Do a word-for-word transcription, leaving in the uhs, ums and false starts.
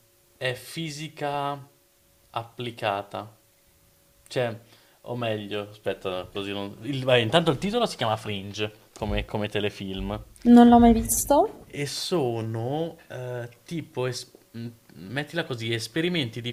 È fisica applicata. Cioè, o meglio, aspetta, così non... il- vai, intanto il titolo si chiama Fringe, come, come telefilm. Non l'ho mai visto. E sono eh, tipo, es- m- mettila così, esperimenti di